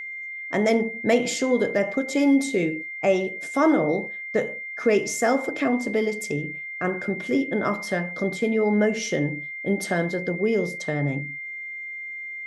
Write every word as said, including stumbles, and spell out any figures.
And then make sure that they're put into a funnel that creates self-accountability and complete and utter continual motion in terms of the wheels turning.